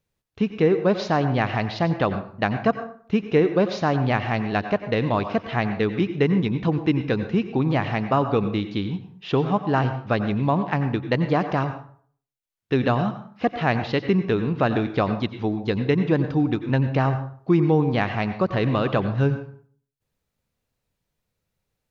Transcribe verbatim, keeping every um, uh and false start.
Thiết kế website nhà hàng sang trọng, đẳng cấp. Thiết kế website nhà hàng là cách để mọi khách hàng đều biết đến những thông tin cần thiết của nhà hàng bao gồm địa chỉ, số hotline và những món ăn được đánh giá cao. Từ đó, khách hàng sẽ tin tưởng và lựa chọn dịch vụ dẫn đến doanh thu được nâng cao, quy mô nhà hàng có thể mở rộng hơn.